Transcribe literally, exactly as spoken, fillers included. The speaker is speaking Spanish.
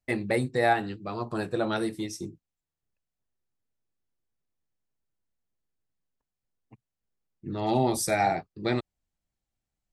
En veinte años, vamos a ponerte la más difícil. No, o sea, bueno,